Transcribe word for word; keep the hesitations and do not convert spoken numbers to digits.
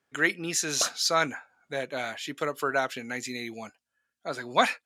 great niece's son that uh, she put up for adoption in nineteen eighty-one. I was like, what?